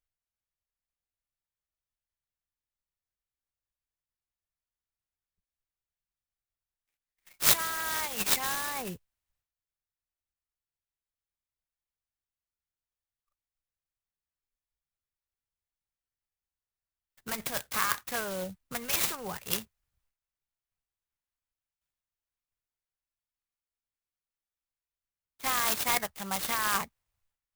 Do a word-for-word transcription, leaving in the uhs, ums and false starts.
ใช่ใช่มันเถอะทะเธอมันไม่สวยใช่ใช่แบบธรรมชาติ